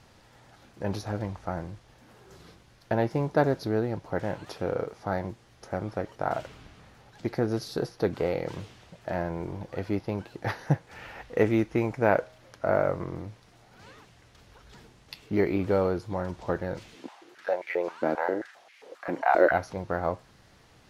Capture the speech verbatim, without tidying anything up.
and just having fun. And I think that it's really important to find friends like that, because it's just a game. And if you think, if you think that um, your ego is more important than getting better and or asking for help,